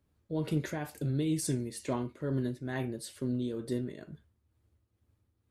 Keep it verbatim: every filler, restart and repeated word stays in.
One can craft amazingly strong permanent magnets from neodymium.